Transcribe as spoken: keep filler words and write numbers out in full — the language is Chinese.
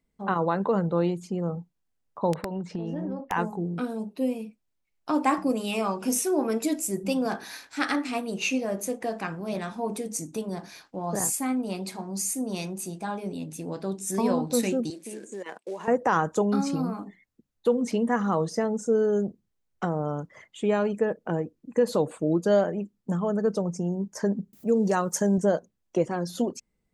啊，哦，玩过很多乐器了，口风可是琴、如果，打鼓。嗯，对，哦，打鼓你也有，可是我们就指定了，他安排你去了这个岗位，然后就指定了我是啊，三年，从四年级到六年级，我都只哦，有吹都是笛子。笛子啊，我还打中琴，嗯，中琴它好像是呃需要一个呃一个手扶着，一然后那个中琴撑用腰撑着给它竖起，